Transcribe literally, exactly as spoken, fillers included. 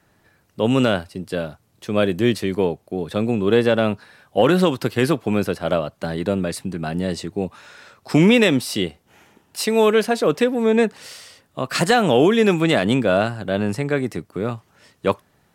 너무나 진짜 주말이 늘 즐거웠고 전국 노래자랑 어려서부터 계속 보면서 자라왔다 이런 말씀들 많이 하시고 국민 엠씨 칭호를 사실 어떻게 보면은 어, 가장 어울리는 분이 아닌가라는 생각이 듣고요. 역